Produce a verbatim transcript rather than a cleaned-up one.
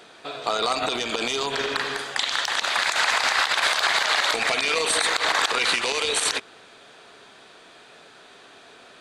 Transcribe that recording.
Adelante, bienvenido. Compañeros regidores.